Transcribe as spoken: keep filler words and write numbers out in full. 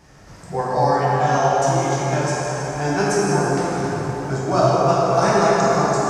or R and L, T H E S, and that's important as well, but I like to concentrate